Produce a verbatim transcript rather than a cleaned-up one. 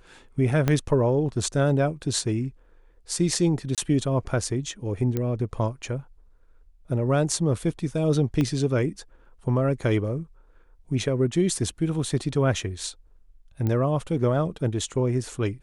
We have his parole to stand out to sea, ceasing to dispute our passage or hinder our departure, and a ransom of fifty thousand pieces of eight for Maracaibo. We shall reduce this beautiful city to ashes, and thereafter go out and destroy his fleet.